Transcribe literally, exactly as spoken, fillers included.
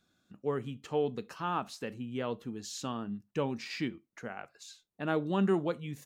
Or he told the cops that he yelled to his son, "Don't shoot, Travis." And I wonder what you